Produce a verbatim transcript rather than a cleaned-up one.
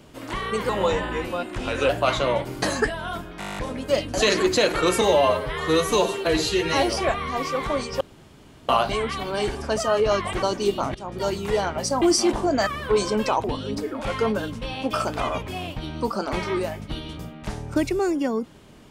那跟我也没关。还是发烧。对，这个这咳嗽咳嗽还是那还是还是后遗症啊，没有什么特效药找不到地方，找不到医院了。像呼吸困难都已经找我们这种的根本不可能不可能住院。何之梦有